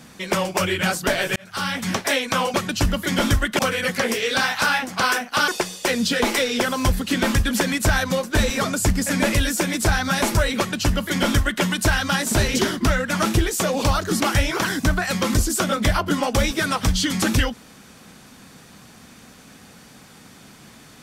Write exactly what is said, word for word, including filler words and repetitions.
Ain't nobody that's better than I. Ain't no but the trigger finger lyric, nobody that can hit it like I, I, I. N J A, and I'm not for killing rhythms any time of day. I'm the sickest and the illest anytime I spray. Got the trigger finger lyric every time I say murder. I kill it so hard cause my aim never ever misses, so don't get up in my way. And I shoot to kill.